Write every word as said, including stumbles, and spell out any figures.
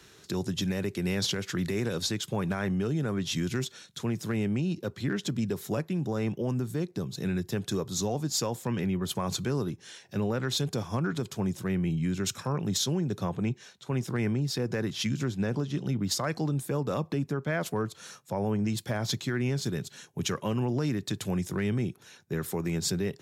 Still, the genetic and ancestry data of six point nine million of its users, twenty-three and me appears to be deflecting blame on the victims in an attempt to absolve itself from any responsibility. In a letter sent to hundreds of twenty-three and me users currently suing the company, twenty-three and me said that its users negligently recycled and failed to update their passwords following these past security incidents, which are unrelated to twenty-three and me. Therefore, the incident